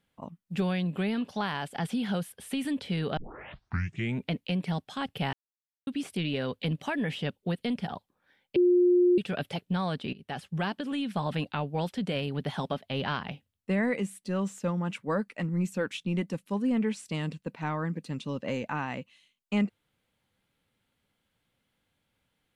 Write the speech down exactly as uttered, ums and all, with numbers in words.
Join Graham Class as he hosts season two of Speaking an Intel podcast, Ruby Studio, in partnership with Intel. A future of technology that's rapidly evolving our world today with the help of A I. There is still so much work and research needed to fully understand the power and potential of A I, and